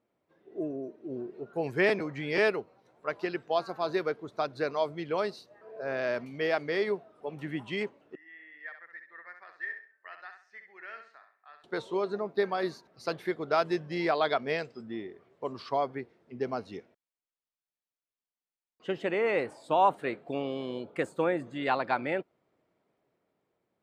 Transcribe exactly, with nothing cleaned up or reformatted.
o, o, o convênio, o dinheiro, para que ele possa fazer. Vai custar dezenove milhões, é, meio a meio, vamos dividir. E a prefeitura vai fazer para dar segurança às pessoas e não ter mais essa dificuldade de alagamento, de quando chove em demasia. Xanxerê sofre com questões de alagamento